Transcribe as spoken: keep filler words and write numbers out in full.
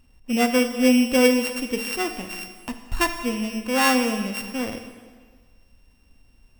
Whenever wind goes to the surface, a puffing and growling is heard.